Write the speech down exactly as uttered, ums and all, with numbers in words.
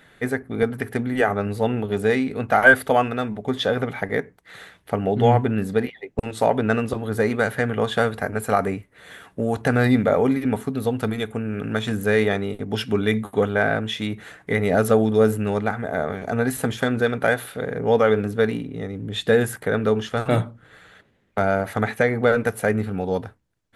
عايزك بجد تكتب لي على نظام غذائي، وانت عارف طبعا ان انا ما باكلش اغلب الحاجات. فالموضوع امم بالنسبه لي هيكون صعب ان انا نظام غذائي بقى فاهم اللي هو الشبه بتاع الناس العاديه. والتمارين بقى قول لي المفروض نظام تمرين يكون ماشي ازاي، يعني بوش بول ليج ولا امشي، يعني ازود وزن ولا أعمل. انا لسه مش فاهم زي ما انت عارف الوضع بالنسبه لي، يعني مش دارس الكلام ده ومش فاهمه. فاهم. ف- فمحتاجك بقى انت تساعدني في الموضوع ده.